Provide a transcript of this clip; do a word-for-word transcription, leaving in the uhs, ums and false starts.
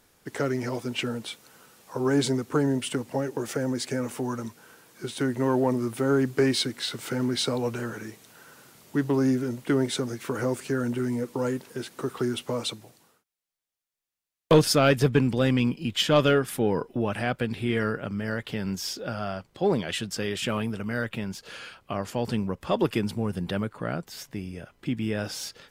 the cutting health insurance or raising the premiums to a point where families can't afford them is to ignore one of the very basics of family solidarity. We believe in doing something for health care and doing it right as quickly as possible. Both sides have been blaming each other for what happened here. Americans, uh, polling, I should say, is showing that Americans are faulting Republicans more than Democrats. The uh, P B S